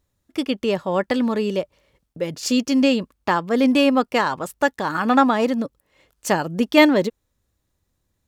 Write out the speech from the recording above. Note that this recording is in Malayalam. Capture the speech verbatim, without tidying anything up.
ക്ക് കിട്ടിയ ഹോട്ടൽ മുറിയിലെ ബെഡ്ഷീറ്റിന്റെയും ടവലിന്റെയുമൊക്കെ അവസ്ഥ കാണണമായിരുന്നു; ഛർദ്ദിക്കാൻ വരും.